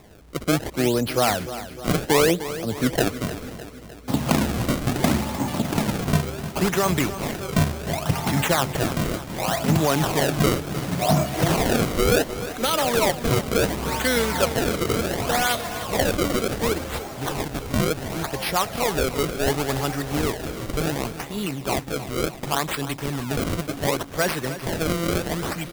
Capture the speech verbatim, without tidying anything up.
Different school and tribes. Story on the two ten. Two drumbeat. Two chapter. In one step. Not only to the the Choctaw River for over one hundred years. In nineteen, Doctor Thompson became the first president.